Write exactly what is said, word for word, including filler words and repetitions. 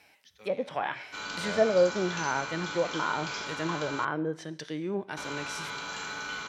Ja, det tror jeg. Jeg synes allerede, den har, den har gjort meget. Den har været meget med til at drive. Altså man kan sige,